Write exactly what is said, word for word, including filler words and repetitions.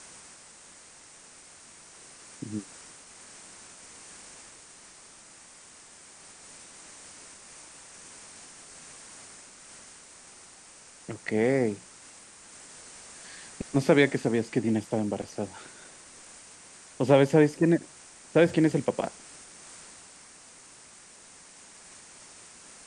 Ujú. Ok. No sabía que sabías que Dina estaba embarazada. O sabes, ¿sabes quién es? ¿Sabes quién es el papá?